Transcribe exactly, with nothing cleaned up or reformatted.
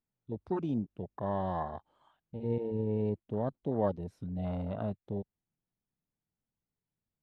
とプリンとか、えーと、あとはですね、えっと、